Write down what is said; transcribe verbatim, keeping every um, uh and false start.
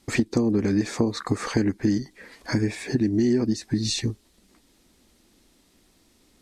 profitant de la défense qu'offrait le pays, avait fait les meilleures dispositions.